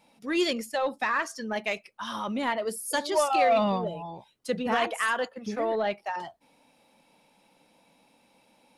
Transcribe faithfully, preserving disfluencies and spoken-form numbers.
breathing so fast and like I oh man, it was such a Whoa. scary feeling to be That's like out of control scary. like that.